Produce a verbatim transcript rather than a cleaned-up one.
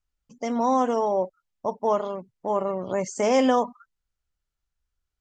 temor o, o por, por recelo.